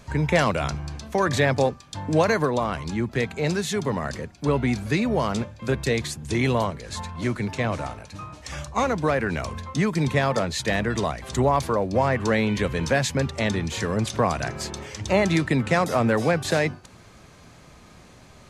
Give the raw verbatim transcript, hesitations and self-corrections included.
can count on. For example, whatever line you pick in the supermarket will be the one that takes the longest. You can count on it. On a brighter note, you can count on Standard Life to offer a wide range of investment and insurance products. And you can count on their website